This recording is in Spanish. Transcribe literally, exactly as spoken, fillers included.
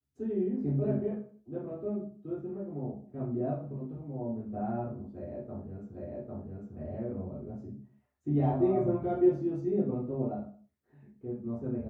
Sí, Siento, pero es que de pronto tú decirme como cambiar, de pronto como aumentar, no sé, el tamaño del cerebro, el tamaño del cerebro o algo así. Si ya tiene que ser un ah, cambio sí o sí, de pronto volar, que no se tenga